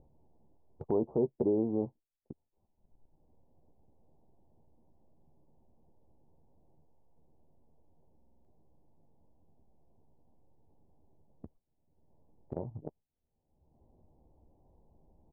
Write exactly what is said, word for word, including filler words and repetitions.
Foi, foi preso. Tá?